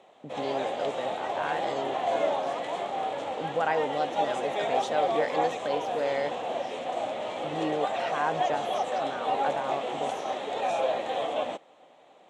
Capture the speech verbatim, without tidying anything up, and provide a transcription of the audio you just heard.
being open about that. And what I would love to know is, okay, so you're in this place where you have just come out about this